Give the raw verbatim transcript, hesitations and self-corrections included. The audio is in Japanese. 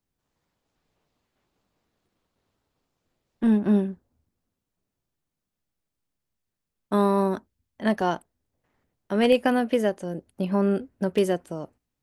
うんうん。ああ、なんか、アメリカのピザと日本のピザと